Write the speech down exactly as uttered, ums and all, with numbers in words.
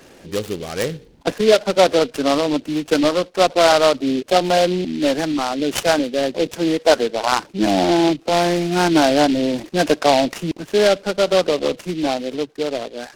ပြောဆိုပါတယ်အထူးဖက်ကတော့ကျွန်တော်တို့မတီးကျွန်တော်တို့တပ်ပါတော့ဒီကမဲနယ်ထဲမှာလှရှာနေတဲ့အဲ့ချွေးတပ်တွေကညပိုင်းငါးနာရီကနေညတကောင်ထိအထူးဖက်ကတော့တော်တော်ထိနာတယ်လို့ပြောတာပဲ